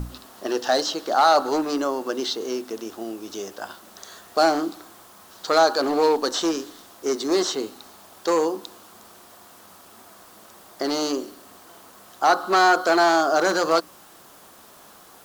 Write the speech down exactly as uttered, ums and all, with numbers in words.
એને થાય છે કે આ ભૂમિનો બનીશે એક દી હું વિજેતા. પણ થોડાક અનુભવો પછી એ જુએ છે તો એને આત્મા તણા અરધ ભક્ત